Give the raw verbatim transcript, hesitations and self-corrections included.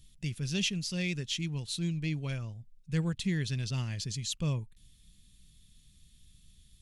The physicians say that she will soon be well. There were tears in his eyes as he spoke.